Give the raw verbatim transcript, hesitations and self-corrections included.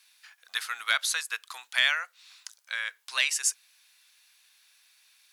different websites that compare uh, places